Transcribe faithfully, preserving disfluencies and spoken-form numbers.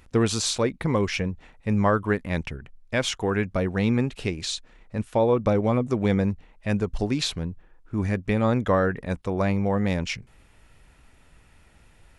There was a slight commotion, and Margaret entered, escorted by Raymond Case, and followed by one of the women and the policeman who had been on guard at the Langmore mansion.